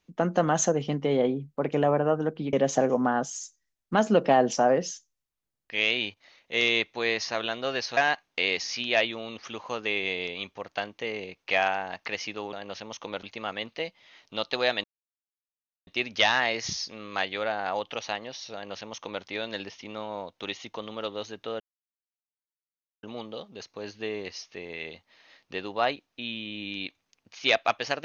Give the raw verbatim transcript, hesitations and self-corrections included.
tanta masa de gente hay ahí, porque la verdad lo que yo quiero es algo más, más local, ¿sabes? Ok, eh, pues hablando de Sora, eh, sí hay un flujo de importante que ha crecido, nos hemos convertido últimamente. No te voy a mentir, ya es mayor a otros años. eh, Nos hemos convertido en el destino turístico número dos de todo el mundo, después de este de Dubái. Y sí, a a pesar